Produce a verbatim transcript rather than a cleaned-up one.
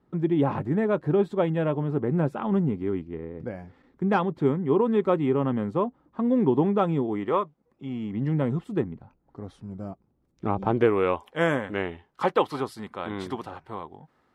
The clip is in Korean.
들이 야, 니네가 그럴 수가 있냐라고 하면서 맨날 싸우는 얘기예요, 이게. 네. 근데 아무튼 이런 일까지 일어나면서 한국노동당이 오히려 이 민중당에 흡수됩니다. 그렇습니다. 아, 반대로요? 네. 네. 갈 데 없어졌으니까 음. 지도부 다 잡혀가고.